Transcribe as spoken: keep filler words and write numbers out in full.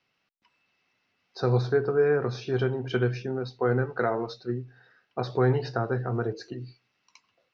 Celosvětově je rozšířený především ve Spojeném království a Spojených státech amerických.